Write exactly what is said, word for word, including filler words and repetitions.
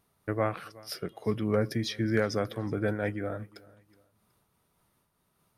یه وقت کدورتی چیزی ازتون به دل نگیرند.